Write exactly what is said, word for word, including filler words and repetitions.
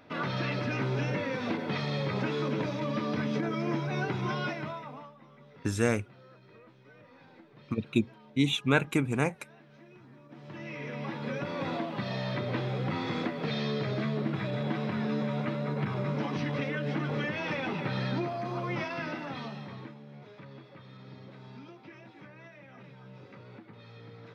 ازاي؟ مركبتيش مركب هناك؟